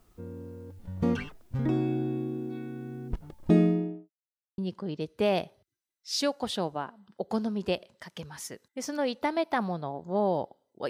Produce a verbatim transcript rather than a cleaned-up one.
肉入れて、塩コショウはお好みでかけます。でその炒めたものを